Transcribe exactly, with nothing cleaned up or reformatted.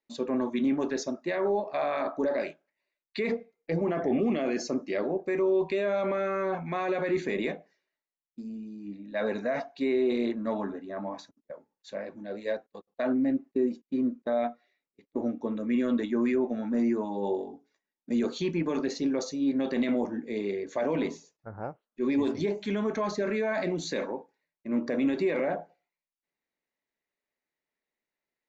Nosotros nos vinimos de Santiago a Curacaví, que es una comuna de Santiago, pero queda más, más a la periferia. Y la verdad es que no volveríamos a Santiago. O sea, es una vida totalmente distinta. Esto es un condominio donde yo vivo como medio, medio hippie, por decirlo así. No tenemos eh, faroles. Ajá. Yo vivo sí, sí. diez kilómetros hacia arriba en un cerro, en un camino de tierra.